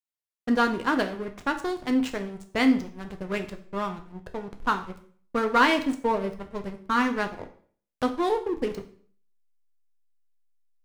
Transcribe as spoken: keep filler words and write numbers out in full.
and on the other were trestles and trains bending under the weight of brawn and cold pride, where riotous boys were holding high revel, the whole completed